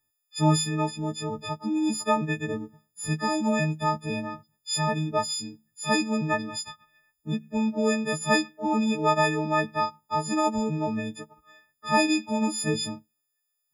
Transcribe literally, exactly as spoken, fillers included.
調子の気持ちを巧みに掴んでくれる世界のエンターテイナー、チャーリー・バッシー、最後になりました。日本公演で最高に話題を巻いたアズナブーンの名曲、帰りコンセーション。